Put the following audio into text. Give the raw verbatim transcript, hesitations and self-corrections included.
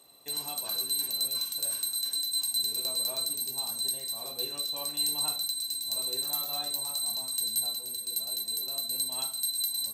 नमः पार्वती परमेश्वर देवता वराहिभ्यः आंजनेय कालभैरव स्वामिने नमः कालभैरवनाथाय नमः कामाक्षभ्यः परमेश्वराय देवताभ्यो नमः